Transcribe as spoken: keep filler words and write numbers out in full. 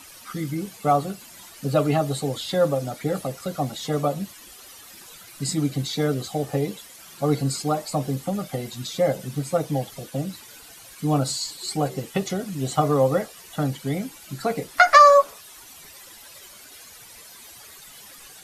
preview browser is that we have this little share button up here. If I click on the share button, you see we can share this whole page, or we can select something from the page and share it. We can select multiple things. If you want to select a picture, you just hover over it, turns green, and click it.